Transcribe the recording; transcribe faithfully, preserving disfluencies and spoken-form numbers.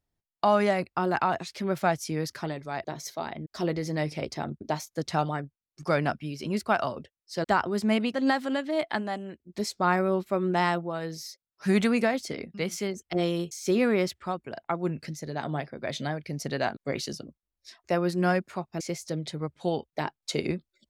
Oh yeah, I'll, I can refer to you as coloured, right? That's fine. Coloured is an okay term. That's the term I've grown up using. He was quite old. So that was maybe the level of it. And then the spiral from there was, who do we go to? Mm-hmm. This is a serious problem. I wouldn't consider that a microaggression. I would consider that racism. There was no proper system to report that to.